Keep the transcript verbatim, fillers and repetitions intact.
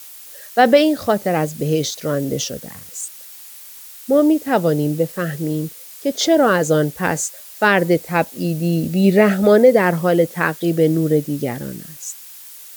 و به این خاطر از بهشت رانده شده است. ما می توانیم بفهمیم که چرا از آن پس فرد تبعیدی بی‌رحمانه در حال تعقیب نور دیگران است.